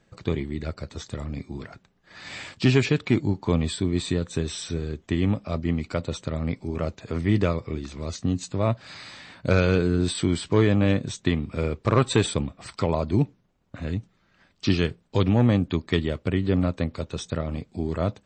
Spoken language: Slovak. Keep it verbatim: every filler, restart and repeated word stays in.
ktorý vydá katastrálny úrad. Čiže všetky úkony súvisiace s tým, aby mi katastrálny úrad vydali z vlastníctva, e, sú spojené s tým e, procesom vkladu. Hej. Čiže od momentu, keď ja prídem na ten katastrálny úrad,